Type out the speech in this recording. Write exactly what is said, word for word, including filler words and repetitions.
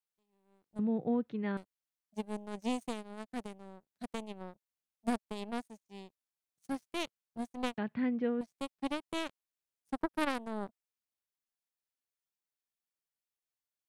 もう大きな自分の人生の中での糧にもなっていますし、そして娘が誕生してくれて、そこからの